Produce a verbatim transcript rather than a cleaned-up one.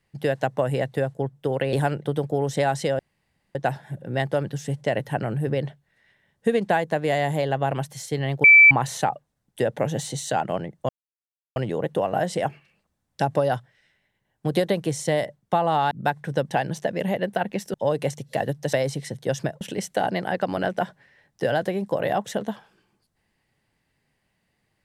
työtapoihin ja työkulttuuriin. Ihan tutun kuuluisia asioita. Meidän toimitussihteerithän on hyvin, hyvin taitavia ja heillä varmasti siinä niin kuin omassa työprosessissaan on, on, on juuri tuollaisia tapoja. Mutta jotenkin se palaa back to the aina sitä virheiden tarkistus. Oikeasti käytettäisiin basics, että jos me listaa, niin aika monelta työläältäkin korjaukselta